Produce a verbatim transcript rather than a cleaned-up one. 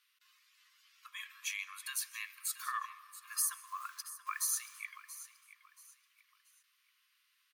The mutant gene was designated as Colonel and is symbolized by C U.